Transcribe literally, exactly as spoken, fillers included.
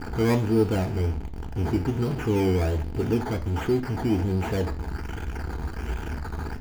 Lorenzo about me, and he did not draw away, but looked up in true confusion and said,